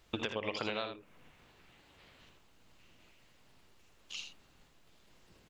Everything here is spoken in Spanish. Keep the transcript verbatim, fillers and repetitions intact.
por lo general.